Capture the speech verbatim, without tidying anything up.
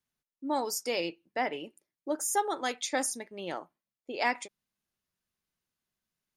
Moe's date, Betty, looks somewhat like Tress MacNeille, the actress.